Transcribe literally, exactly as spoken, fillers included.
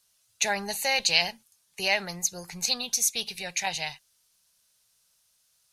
During the third year, the omens will continue to speak of your treasure.